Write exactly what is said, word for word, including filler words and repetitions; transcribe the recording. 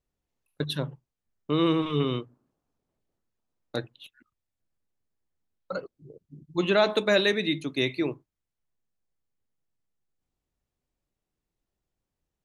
अच्छा। हम्म। अच्छा। पर गुजरात तो पहले भी जीत चुकी है, क्यों?